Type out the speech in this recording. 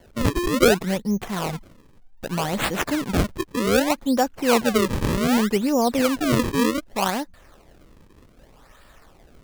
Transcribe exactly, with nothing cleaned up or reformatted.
engagement in town. But my assistant, Doctor E, will conduct you over the room and give you all the information you require